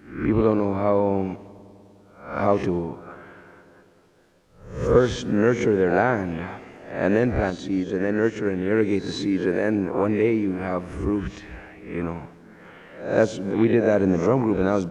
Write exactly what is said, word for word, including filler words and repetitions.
People don't know how how to first nurture their land, and then plant seeds, and then nurture and irrigate the seeds, and then one day you have fruit, you know. That's we did that in the drum group, and that was